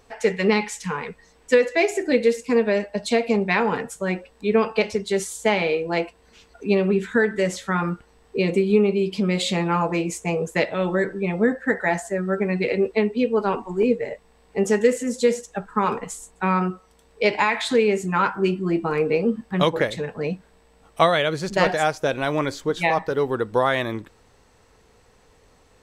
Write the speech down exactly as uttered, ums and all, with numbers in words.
the next time. So it's basically just kind of a, a check and balance. Like, you don't get to just say, like, you know, we've heard this from, you know, the Unity Commission, all these things that, oh, we're, you know, we're progressive, we're going to do, and, and people don't believe it. And so this is just a promise. Um, it actually is not legally binding, unfortunately. Okay. All right. I was just That's, about to ask that, and I want to switch yeah. flop that over to Brian and